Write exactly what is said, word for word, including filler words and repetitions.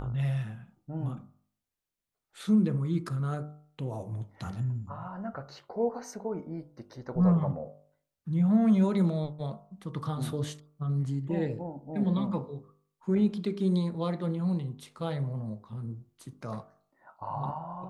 ね。まあ、うん。住んでもいいかなとは思ったね。ああ、なんか気候がすごいいいって聞いたことあるかうん。も。日本よりもちょっと乾うん。燥した感じうんうで、でもなんんうんうん。かこう、雰囲気的に割と日本に近いものを感じた。ああ